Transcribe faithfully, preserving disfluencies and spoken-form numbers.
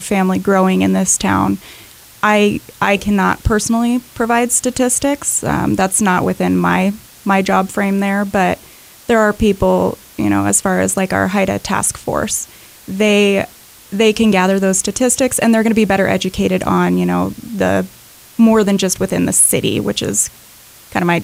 family growing in this town. I I cannot personally provide statistics. Um, that's not within my my job frame there, but there are people, you know, as far as like our HIDTA task force, they they can gather those statistics, and they're going to be better educated on, you know, the more than just within the city, which is kind of my